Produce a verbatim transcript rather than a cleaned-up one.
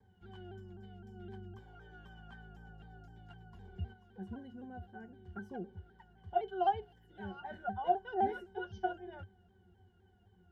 Was muss ich nochmal fragen? Ach so. Heute läuft ja. Also auch schon wieder.